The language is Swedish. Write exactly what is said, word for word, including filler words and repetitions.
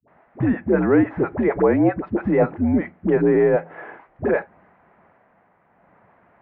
titelracet. Tre poäng är inte speciellt mycket. Det är trettio